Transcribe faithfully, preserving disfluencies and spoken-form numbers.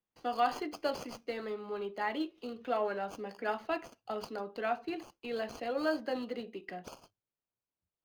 Fagòcits del sistema immunitari inclouen els macròfags, els neutròfils i les cèl·lules dendrítiques.